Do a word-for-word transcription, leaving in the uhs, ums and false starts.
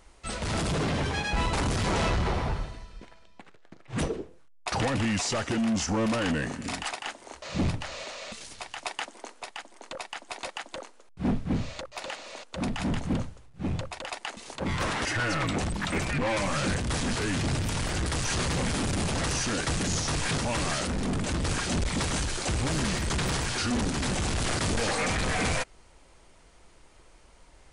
Twenty seconds remaining. Ten, nine, eight, six, five, three, two, one.